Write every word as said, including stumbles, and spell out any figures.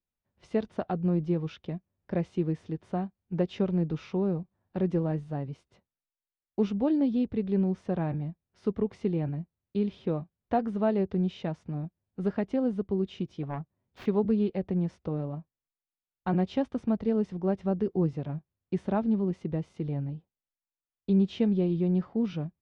В сердце одной девушки, красивой с лица, да черной душою, родилась зависть. Уж больно ей приглянулся Рами, супруг Селены, Ильхё, так звали эту несчастную, захотелось заполучить его, чего бы ей это не стоило. Она часто смотрелась в гладь воды озера и сравнивала себя с Селеной. И ничем я ее не хуже,